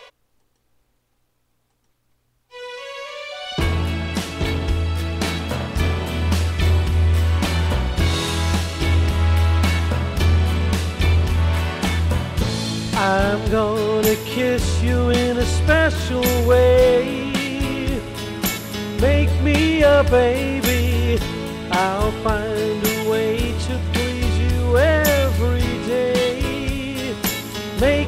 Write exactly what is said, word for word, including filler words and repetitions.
I'm gonna kiss you in a special way. Make me a baby. I'll find a way to please you every day. Make